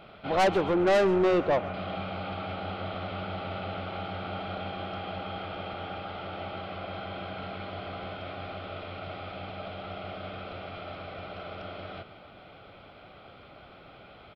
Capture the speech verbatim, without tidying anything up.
breite von neun Meter.